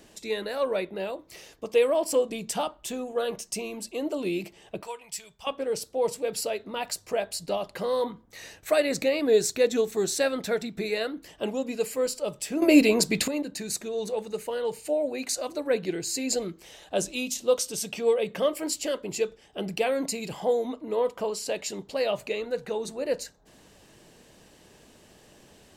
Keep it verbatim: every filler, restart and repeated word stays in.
D N L right now, but they are also the top two ranked teams in the league, according to popular sports website max preps dot com. Friday's game is scheduled for seven thirty p.m. and will be the first of two meetings between the two schools over the final four weeks of the regular season, as each looks to secure a conference championship and the guaranteed home North Coast section playoff game that goes with it.